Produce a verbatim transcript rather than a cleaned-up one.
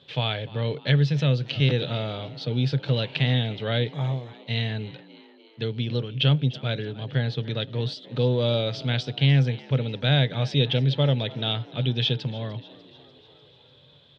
Fire, bro. Ever since I was a kid, uh, so we used to collect cans, right? Oh, And there would be little jumping spiders. My parents would be like, "Go, s- go, uh, smash the cans and put them in the bag." I'll see a jumping spider. I'm like, "Nah, I'll do this shit tomorrow."